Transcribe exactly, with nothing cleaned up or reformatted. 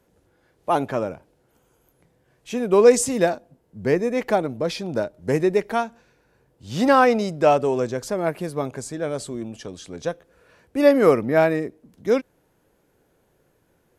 bankalara. Şimdi dolayısıyla B D D K'nın başında B D D K yine aynı iddiada olacaksa Merkez Bankası ile nasıl uyumlu çalışılacak bilemiyorum. Yani gör